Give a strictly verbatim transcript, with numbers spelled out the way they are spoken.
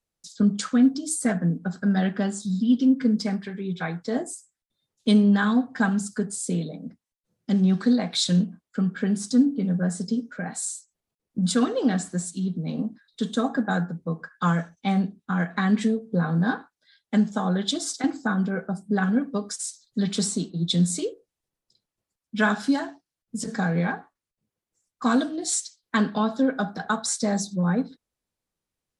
from twenty-seven of America's leading contemporary writers in Now Comes Good Sailing, a new collection from Princeton University Press. Joining us this evening to talk about the book are, are Andrew Blauner, anthologist and founder of Blauner Books Literacy Agency, Rafia Zakaria, columnist and author of The Upstairs Wife,